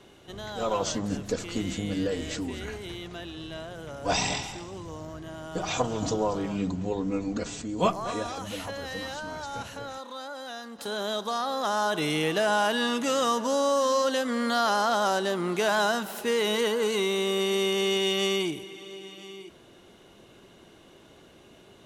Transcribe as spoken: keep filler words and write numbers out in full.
يا راسي من التفكير في من لا يشونه، وح يا حر انتظاري للقبول من المقفي، وح يا حب العطية ما استغفر انتظاري للقبول من المقفي.